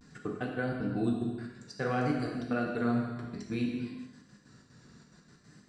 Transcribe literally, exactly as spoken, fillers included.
छोटा ग्रह बुध सर्वाधिक अंतराल ग्रह पृथ्वी